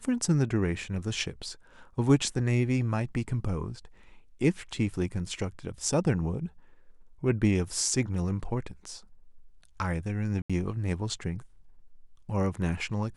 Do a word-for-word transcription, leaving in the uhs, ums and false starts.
difference in the duration of the ships of which the navy might be composed, if chiefly constructed of southern wood, would be of signal importance, either in the view of naval strength or of national